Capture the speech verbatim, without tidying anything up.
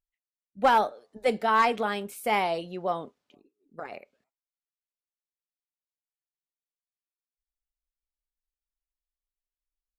Well, the guidelines say you won't, right.